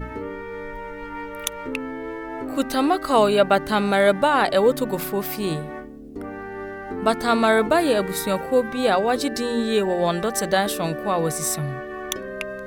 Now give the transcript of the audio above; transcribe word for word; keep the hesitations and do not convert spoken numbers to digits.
Kutamaka ya Batamareba e wotogofo fie. Batamareba ye abusuakuo bi a wagye din yie wo wondoteda hwonko a wasisam.